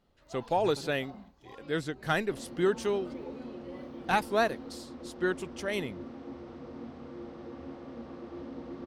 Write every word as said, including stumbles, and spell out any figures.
So Paul is saying there's a kind of spiritual athletics, spiritual training.